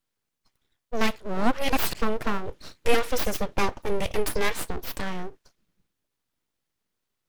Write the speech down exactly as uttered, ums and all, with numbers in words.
Like more realist Hong Kong, the offices were built in the International style.